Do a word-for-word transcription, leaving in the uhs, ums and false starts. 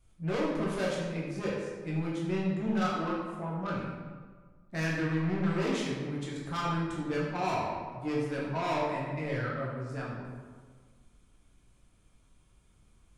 No profession exists in which men do not work for money, and the remuneration which is common to them all gives them all an air of resemblance.